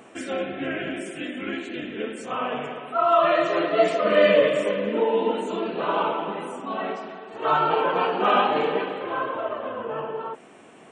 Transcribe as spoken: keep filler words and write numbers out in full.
Günstig flüchtige Zeit, weit und Gesprächen, nur so lang es weit,